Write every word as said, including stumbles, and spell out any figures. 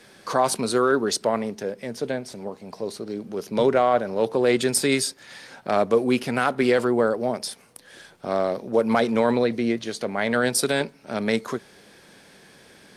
Across Missouri, responding to incidents and working closely with MoDOT and local agencies, uh, but we cannot be everywhere at once. Uh, what might normally be just a minor incident uh, may quickly